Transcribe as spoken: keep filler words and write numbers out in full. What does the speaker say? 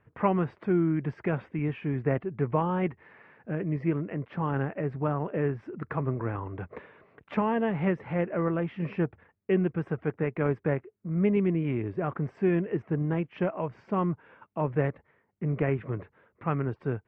promised to discuss the issues that divide uh, New Zealand and China, as well as the common ground. China has had a relationship in the Pacific that goes back many, many years. Our concern is the nature of some of that engagement. Prime Minister